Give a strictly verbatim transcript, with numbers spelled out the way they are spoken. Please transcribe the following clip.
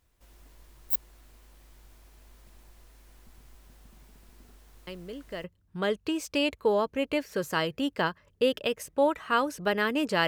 मिलकर multi state cooperative society का एक एक्सपोर्ट हाउस बनाने जा